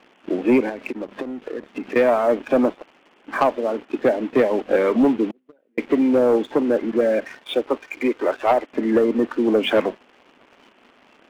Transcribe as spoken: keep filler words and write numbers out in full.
وغيرها كما قلت ارتفاع كما نحافظ على الارتفاع نتاعو منذ مدة، لكن وصلنا إلى شطط كبير الأسعار في الأيامات الأولى من شهر